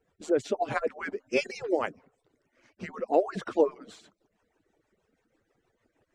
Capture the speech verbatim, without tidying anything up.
that Saul had with anyone, he would always close